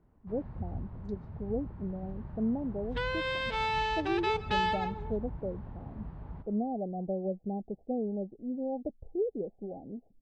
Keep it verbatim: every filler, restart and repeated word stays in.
This time, to his great annoyance, the member was different, so he mentioned them for the third time. But now the member was not the same as either of the previous ones.